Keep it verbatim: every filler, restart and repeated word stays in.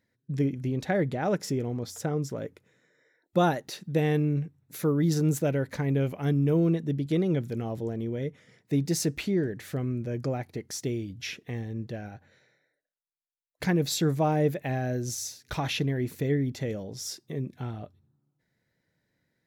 the, the entire galaxy, it almost sounds like. But then, for reasons that are kind of unknown at the beginning of the novel anyway, they disappeared from the galactic stage and uh, kind of survive as cautionary fairy tales in uh,